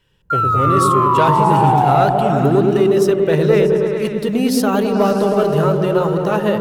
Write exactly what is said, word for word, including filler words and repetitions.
उन्होंने सोचा ही नहीं था कि लोन लेने से पहले इतनी सारी बातों पर ध्यान देना होता है।